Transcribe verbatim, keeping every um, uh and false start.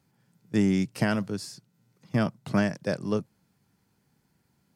the cannabis hemp plant that looked